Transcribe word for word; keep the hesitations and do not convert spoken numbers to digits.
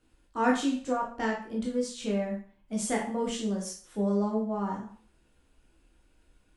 Archie dropped back into his chair and sat motionless for a long while.